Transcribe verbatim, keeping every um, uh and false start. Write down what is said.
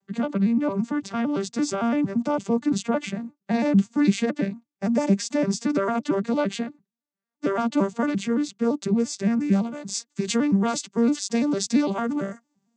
A company known for timeless design and thoughtful construction, and free shipping, and that extends to their outdoor collection. Their outdoor furniture is built to withstand the elements, featuring rust-proof stainless steel hardware.